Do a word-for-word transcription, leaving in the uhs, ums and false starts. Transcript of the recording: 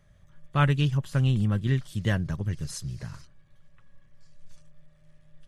빠르게 협상에 임하길 기대한다고 밝혔습니다.